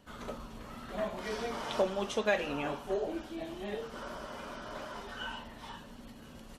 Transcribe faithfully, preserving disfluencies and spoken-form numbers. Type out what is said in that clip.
con mucho cariño.